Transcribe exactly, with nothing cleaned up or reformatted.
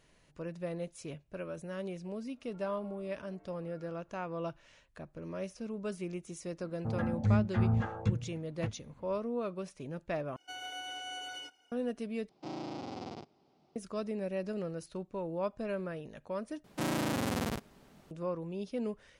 Pored Venecije, prva znanja iz muzike dao mu je Antonio della Tavola, kapelmajstor u bazilici Svetog Antonija u Padovi, u čijem je dečijem horu Agostino pevao. Lenart je bio trinaest godina redovno nastupao u operama i na koncertu u dvoru u Minhenu